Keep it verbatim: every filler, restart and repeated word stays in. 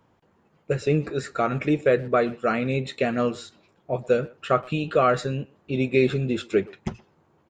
The sink is currently fed by drainage canals of the Truckee-Carson Irrigation District.